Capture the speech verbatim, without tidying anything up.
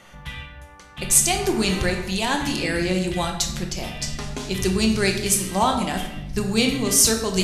Extend the windbreak beyond the area you want to protect. If the windbreak isn't long enough, the wind will circle the